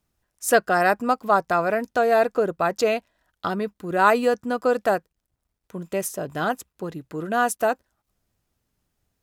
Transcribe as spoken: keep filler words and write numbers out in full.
सकारात्मक वातावरण तयार करपाचे आमी पुराय यत्न करतात, पूण ते सदांच परिपूर्ण आसतात?